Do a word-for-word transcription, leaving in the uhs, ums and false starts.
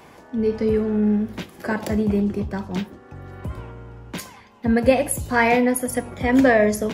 Dito yung karta d'identita ko. Na mag-expire na sa September. So,